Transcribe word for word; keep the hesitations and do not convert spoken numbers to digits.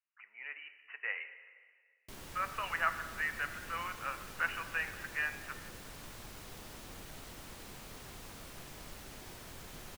community today. So that's all we have for today's episode. Uh, special thanks again to